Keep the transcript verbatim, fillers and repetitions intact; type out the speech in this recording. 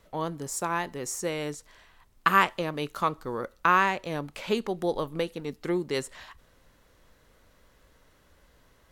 on the side that says, I am a conqueror. I am capable of making it through this.